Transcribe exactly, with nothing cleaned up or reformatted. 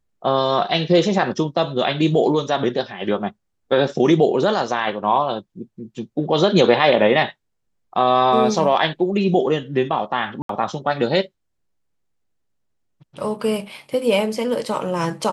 Ờ, anh thuê khách sạn ở trung tâm rồi anh đi bộ luôn ra bến Thượng Hải được này. Cái phố đi bộ rất là dài của nó là cũng có rất nhiều cái hay ở đấy này. Ờ, sau Ừ. đó anh cũng đi bộ đến đến bảo tàng bảo tàng xung quanh được hết. Ok, thế thì em sẽ lựa chọn là chọn